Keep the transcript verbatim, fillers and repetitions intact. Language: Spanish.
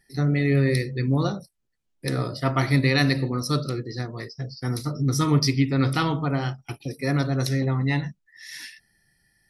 Están medio de, de moda, pero ya para gente grande como nosotros, ¿viste? Ya, pues, ya- ya no, so- no somos chiquitos, no estamos para hasta quedarnos hasta las seis de la mañana.